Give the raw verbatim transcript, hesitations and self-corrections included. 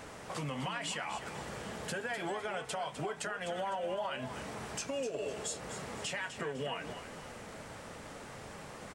From the My Shop. Today we're going to talk Wood Turning one oh one, Tools, Chapter one.